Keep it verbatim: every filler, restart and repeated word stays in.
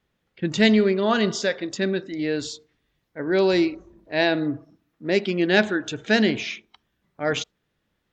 Continuing on in Second Timothy is, I really am making an effort to finish our